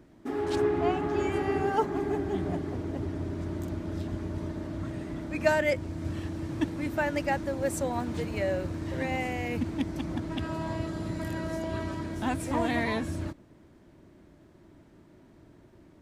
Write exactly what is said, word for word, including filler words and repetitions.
Thank you. We got it. We finally got the whistle on video. Hooray. That's hilarious.